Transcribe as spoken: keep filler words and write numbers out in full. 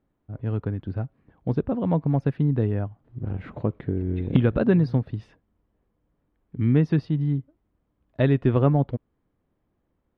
Il reconnaît tout ça. On sait pas vraiment comment ça finit d'ailleurs. Bah, je crois que... Il a pas donné son fils. Mais ceci dit, elle était vraiment tombée.